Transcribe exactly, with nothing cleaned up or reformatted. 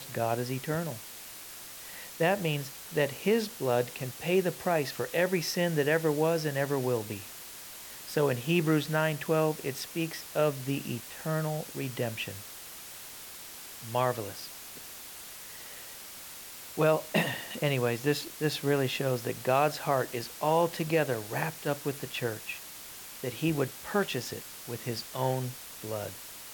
God is eternal. That means that His blood can pay the price for every sin that ever was and ever will be. So in Hebrews nine twelve, it speaks of the eternal redemption. Marvelous. Well, anyways, this, this really shows that God's heart is altogether wrapped up with the church, that He would purchase it with His own blood.